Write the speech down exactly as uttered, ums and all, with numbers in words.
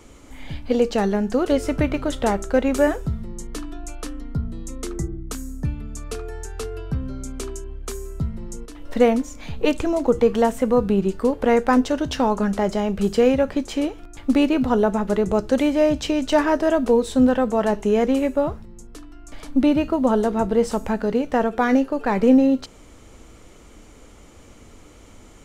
हेले चलंतु रेसिपीटी को स्टार्ट करिबा। फ्रेंड्स एथि मु गोटे ग्लास हेबो बिरी को प्राय पांच रु छह घंटा जाए भिजाई रखिछि। बिरी भल भाबरे बतुरी जाइछि जहा द्वारा बहुत सुंदर बरा तैयारी हेबो। बिरी को भल भाबरे सफा करी तार पानी को काढी नै।